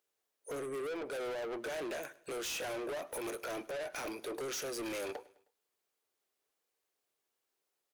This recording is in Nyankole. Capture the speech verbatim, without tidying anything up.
Orubiri rw'omugabe wa Buganda nirushangwa omuri Kampala aha mutwe gw'orushozi Mengo.